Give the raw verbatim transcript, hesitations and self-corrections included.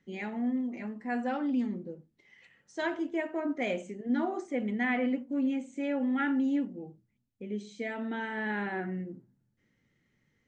É um, é um casal lindo. Só que o que acontece? No seminário, ele conheceu um amigo. Ele chama